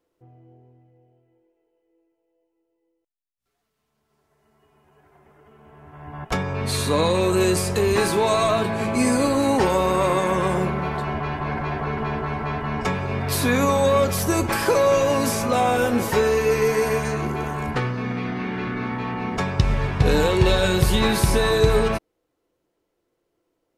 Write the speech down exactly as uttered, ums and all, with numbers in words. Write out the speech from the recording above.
So this is what you want. To watch the coastline fade, and as you sail